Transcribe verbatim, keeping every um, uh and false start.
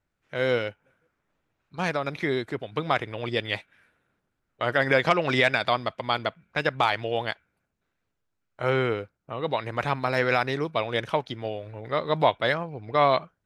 เออไม่ตอนนั้นคือคือผมเพิ่งมาถึงโรงเรียนไงกำลังเดินเข้าโรงเรียนอ่ะตอนแบบประมาณแบบน่าจะบ่ายโมงอ่ะเออเราก็บอกเนี่ยมาทำอะไรเวลานี้รู้ป่ะโรงเรียนเข้ากี่โมงผมก็ก็บอกไปว่าผมก็